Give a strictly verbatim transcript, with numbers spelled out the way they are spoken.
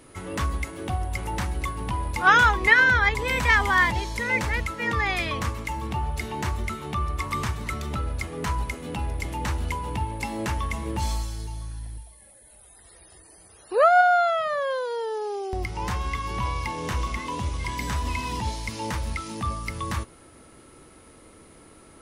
Oh no, I hear that one. It's her drip filling. Woo!